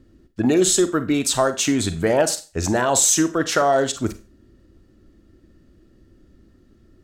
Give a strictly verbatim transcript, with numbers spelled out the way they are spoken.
The new SuperBeets Heart Chews Advanced is now supercharged with